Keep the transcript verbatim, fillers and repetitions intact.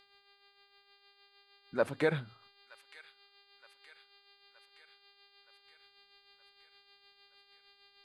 لا فاكرها.